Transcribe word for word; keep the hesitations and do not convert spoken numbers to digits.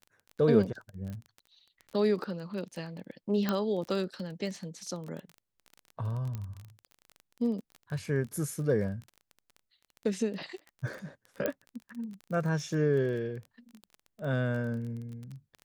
都有这样的人、嗯，都有可能会有这样的人，你和我都有可能变成这种人。哦，嗯，他是自私的人，不是？那他是，嗯，